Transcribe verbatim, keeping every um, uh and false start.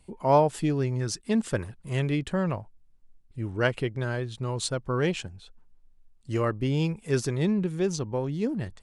all feeling is infinite and eternal. You recognize no separations. Your being is an indivisible unit.